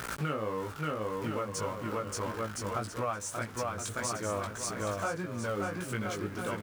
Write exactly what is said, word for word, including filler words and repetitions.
No, no. You went on, you went on, you went on. As Bryce, thank Bryce, thank cigar, cigar. I didn't know you'd finish with the dog.